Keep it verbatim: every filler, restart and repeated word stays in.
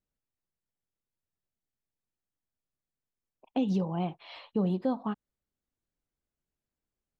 哎，有哎，有一个花。